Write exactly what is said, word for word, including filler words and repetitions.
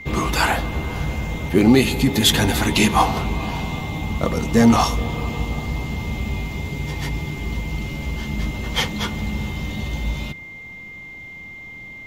Bruder, für mich gibt es keine Vergebung. Aber dennoch...